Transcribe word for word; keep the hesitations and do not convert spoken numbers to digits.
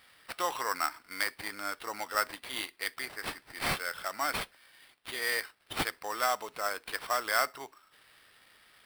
Ταυτόχρονα με την τρομοκρατική επίθεση της Χαμάς και σε πολλά από τα κεφάλαια του